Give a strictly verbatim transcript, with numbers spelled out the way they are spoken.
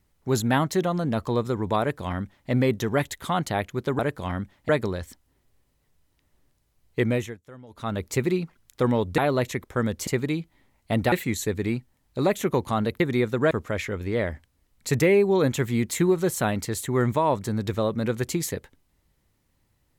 was mounted on the knuckle of the robotic arm and made direct contact with the robotic arm regolith. It measured thermal conductivity, thermal dielectric permittivity, and diffusivity, electrical conductivity of the reservoir pressure of the air. Today we'll interview two of the scientists who were involved in the development of the T S I P.